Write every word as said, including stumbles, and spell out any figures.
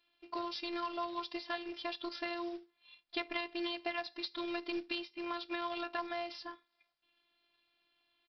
Ικός είναι ο λόγος της αλήθειας του Θεού και πρέπει να υπερασπιστούμε την πίστη μας με όλα τα μέσα.